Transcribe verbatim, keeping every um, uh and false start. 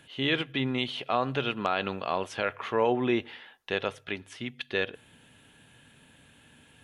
Hier bin ich anderer Meinung als Herr Crowley, der das Prinzip der